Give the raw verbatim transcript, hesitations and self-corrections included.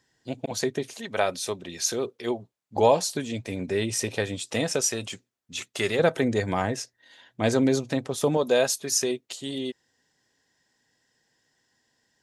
Um conceito equilibrado sobre isso. Eu eu gosto de entender e sei que a gente tem essa sede de querer aprender mais, mas ao mesmo tempo eu sou modesto e sei que